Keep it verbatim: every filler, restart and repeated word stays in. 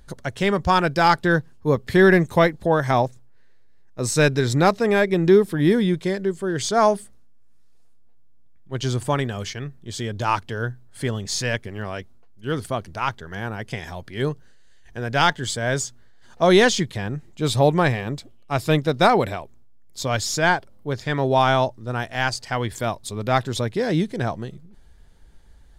I came upon a doctor who appeared in quite poor health. I said, there's nothing I can do for you you can't do for yourself, which is a funny notion. You see a doctor feeling sick, and you're like, you're the fucking doctor, man. I can't help you. And the doctor says, oh, yes, you can. Just hold my hand. I think that that would help. So I sat with him a while. Then I asked how he felt. So the doctor's like, yeah, you can help me.